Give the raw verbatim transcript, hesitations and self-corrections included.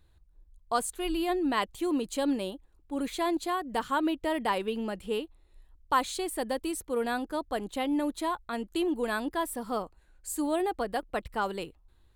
Australian Matthew मिचमने पुरुषांच्या दहा metre डायविंगमध्ये पाचशे सदतीस पूर्णांक पंच्याण्णवच्या अंतिम गुणांकासह सुवर्णपदक पटकावले.